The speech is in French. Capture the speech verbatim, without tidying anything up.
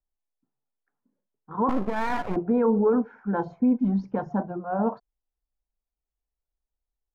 Hrothgar et Beowulf la suivent jusqu'à sa demeure.